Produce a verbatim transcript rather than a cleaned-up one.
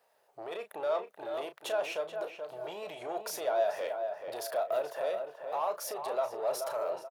मिरिक नाम लेप्चा शब्द मीर योग से आया है, जिसका अर्थ है आग से जला हुआ स्थान।